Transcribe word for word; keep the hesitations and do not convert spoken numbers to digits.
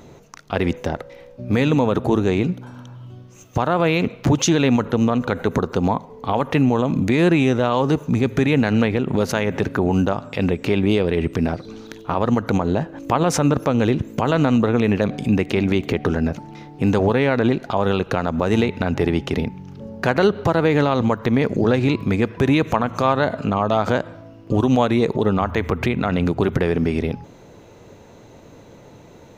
அறிவித்தார். மேலும் அவர் கூறுகையில், பறவையை பூச்சிகளை மட்டும்தான் கட்டுப்படுத்துமா, அவற்றின் மூலம் வேறு ஏதாவது மிகப்பெரிய நன்மைகள் விவசாயத்திற்கு உண்டா என்ற கேள்வியை அவர் எழுப்பினார். அவர் மட்டுமல்ல, பல சந்தர்ப்பங்களில் பல நண்பர்கள் என்னிடம் இந்த கேள்வியை கேட்டுள்ளனர். இந்த உரையாடலில் அவர்களுக்கான பதிலை நான் தெரிவிக்கிறேன். கடல் பறவைகளால் மட்டுமே உலகில் மிகப்பெரிய பணக்கார நாடாக உருமாறிய ஒரு நாட்டை பற்றி நான் இங்கு குறிப்பிட விரும்புகிறேன்.